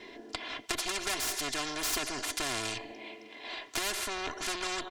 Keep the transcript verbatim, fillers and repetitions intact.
But he rested on the seventh day. Therefore the Lord